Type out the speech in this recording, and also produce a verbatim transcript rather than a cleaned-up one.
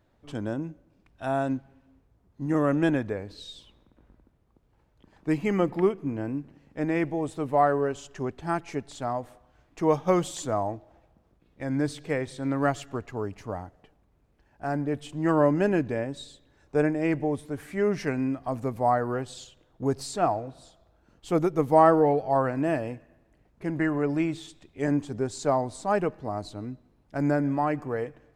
and neuraminidase. The hemagglutinin enables the virus to attach itself to a host cell, in this case in the respiratory tract. And it's neuraminidase that enables the fusion of the virus with cells so that the viral R N A can be released into the cell cytoplasm and then migrate